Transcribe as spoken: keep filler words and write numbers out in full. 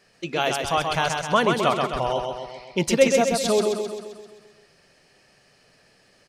Hey guys, podcast. My name is Doctor Paul. In today's episode,